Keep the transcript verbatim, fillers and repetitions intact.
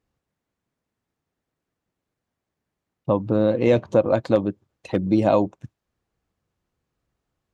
طب آه، ايه اكتر اكلة بتحبيها او